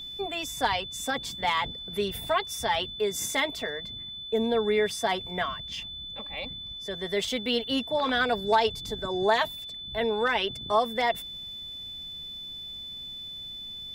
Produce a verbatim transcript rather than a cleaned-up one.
these sights such that the front sight is centered in the rear sight notch. Okay. So that there should be an equal amount of light to the left and right of that